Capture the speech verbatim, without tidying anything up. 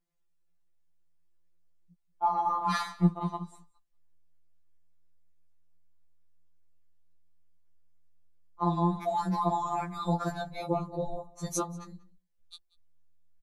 哦，我我我可能没玩过这种。